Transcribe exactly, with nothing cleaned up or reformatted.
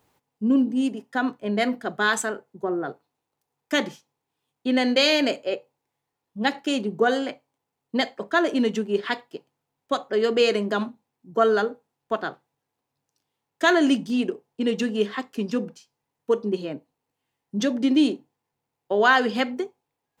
nundiiɗi kam e nden ka baasal gollal kadi ina ndeene e ŋakkeeji golle neɗɗo kala ina jogii hakke poɗɗo yoɓeede ngam gollal potal kala liggiiɗo ina jogii hakke njobdi potndi heen njobdi ndi o waawi heɓde